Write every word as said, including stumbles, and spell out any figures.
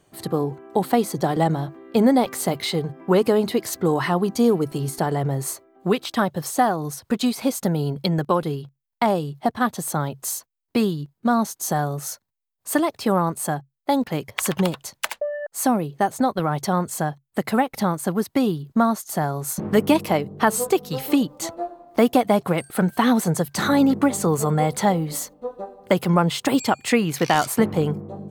comfortable or face a dilemma. In the next section, we're going to explore how we deal with these dilemmas. Which type of cells produce histamine in the body? A. Hepatocytes. B. Mast cells. Select your answer, then click Submit. Sorry, that's not the right answer. The correct answer was B. Mast cells. The gecko has sticky feet. They get their grip from thousands of tiny bristles on their toes. They can run straight up trees without slipping.